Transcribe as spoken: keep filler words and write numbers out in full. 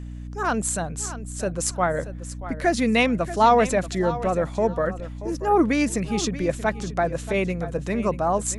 "Nonsense," said the squire. "Because you named the flowers after your brother Hobart, there's no reason he should be affected by the fading of the dingle bells.